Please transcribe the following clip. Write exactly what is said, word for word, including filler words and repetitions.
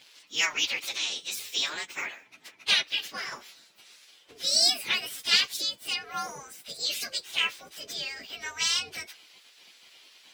Your reader today is Fiona Carter. Chapter twelve. These are the statutes and rules that you shall be careful to do in the land of